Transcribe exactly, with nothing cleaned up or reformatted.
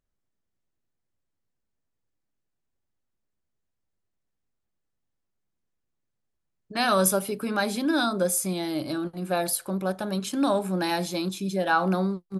Não, eu só fico imaginando, assim, é, é um universo completamente novo, né? A gente, em geral, não.